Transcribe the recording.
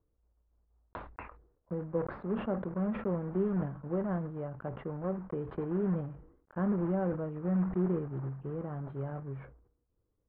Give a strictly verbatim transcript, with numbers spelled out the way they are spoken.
Obubokisi bushatu bw'eshonda bw'erangi ya kacungwa buteekyeriine kandi buri aha rubaju rw'emipiira ebiri ey'erangi ya bujwa.